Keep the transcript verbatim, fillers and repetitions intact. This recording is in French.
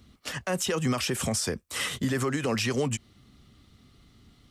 un tiers du marché français. Il évolue dans le giron du